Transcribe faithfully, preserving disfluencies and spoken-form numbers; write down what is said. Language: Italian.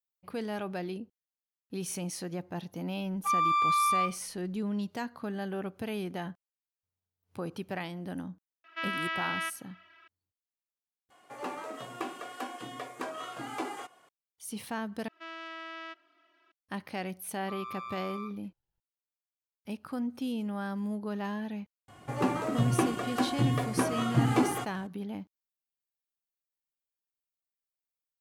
quella roba lì, il senso di appartenenza, di possesso, di unità con la loro preda. Poi ti prendono e gli passa. Si fa abbracciare, accarezzare i capelli e continua a mugolare come se il piacere fosse inarrestabile